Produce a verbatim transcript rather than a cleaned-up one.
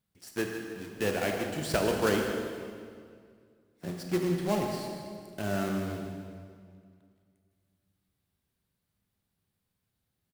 It's that, that I get to celebrate Thanksgiving twice. Um,